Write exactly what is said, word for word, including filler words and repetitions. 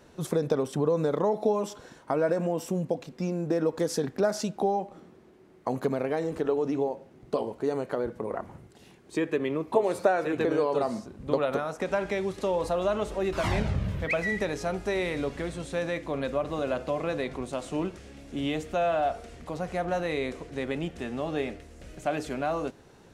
frente a los Tiburones Rojos. Hablaremos un poquitín de lo que es el clásico, aunque me regañen que luego digo todo, que ya me acabe el programa. Siete minutos. ¿Cómo estás, mi querido Abraham? Dura, nada más. ¿Qué tal? Qué gusto saludarlos. Oye, también me parece interesante lo que hoy sucede con Eduardo de la Torre de Cruz Azul y esta cosa que habla de, de Benítez, ¿no? De está lesionado. De